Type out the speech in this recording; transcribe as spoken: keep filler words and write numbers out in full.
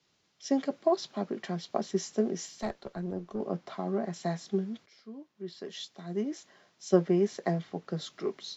Singapore's public transport system is set to undergo a thorough assessment through research studies, surveys and focus groups.